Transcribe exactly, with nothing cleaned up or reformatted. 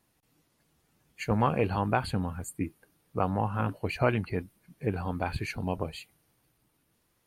شما الهامبخش ما هستید و ما هم خوشحالیم که الهامبخش شما باشیم.